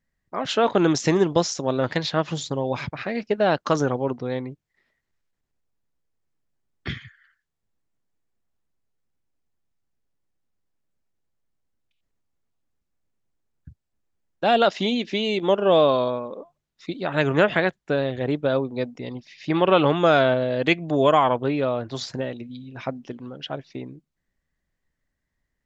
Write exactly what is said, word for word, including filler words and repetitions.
معرفش بقى، كنا مستنيين الباص ولا ما كانش معانا فلوس نروح، حاجة كده قذرة برضو يعني. لا لا، في في مرة، في يعني احنا كنا بنعمل حاجات غريبة أوي بجد يعني. في مرة اللي هم ركبوا ورا عربية نص نقل دي لحد الم- مش عارف فين.